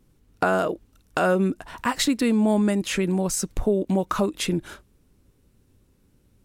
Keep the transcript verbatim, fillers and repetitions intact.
uh, um, actually doing more mentoring, more support, more coaching